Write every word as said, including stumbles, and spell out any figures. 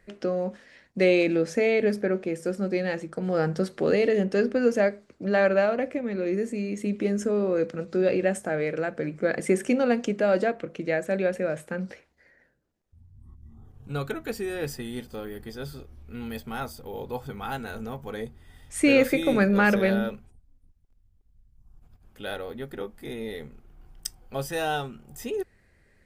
de los héroes, pero que estos no tienen así como tantos poderes. Entonces, pues, o sea, la verdad ahora que me lo dices, sí, sí pienso de pronto ir hasta ver la película. Si es que no la han quitado ya, porque ya salió hace bastante. No, creo que sí debe seguir todavía, quizás un mes más o dos semanas, ¿no? Por ahí. Sí, Pero es que como es sí, o Marvel. sea, claro, yo creo que, o sea, sí,